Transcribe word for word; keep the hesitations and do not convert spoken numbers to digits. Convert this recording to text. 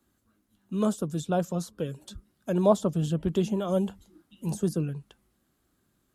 Most of his life was spent, and most of his reputation earned, in Switzerland.